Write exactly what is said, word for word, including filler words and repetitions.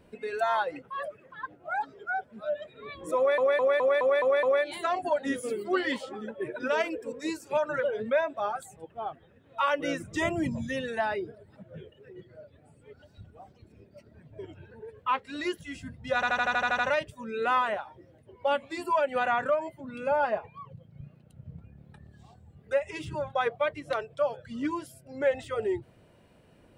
They lie. So when, when, when, when, when somebody is foolishly lying to these honorable members and is genuinely lying, at least you should be a rightful liar. But this one, you are a wrongful liar. The issue of bipartisan talk, you mentioning